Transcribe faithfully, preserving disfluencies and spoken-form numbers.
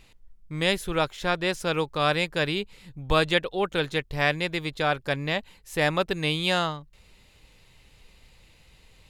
में सुरक्षा दे सरोकारें करी बजट होटलै च ठैह्‌रने दे बिचार कन्नै सैह्‌मत नेईं आं।